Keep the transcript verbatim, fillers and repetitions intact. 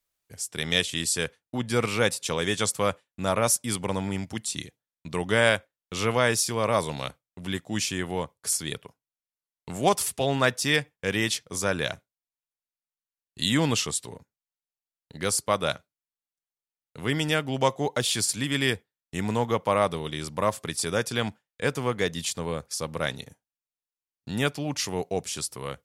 стремящаяся удержать человечество на раз избранном им пути, другая — живая сила разума, влекущая его к свету. Вот в полноте речь Золя. Юношеству. Господа, вы меня глубоко осчастливили и много порадовали, избрав председателем этого годичного собрания. Нет лучшего общества,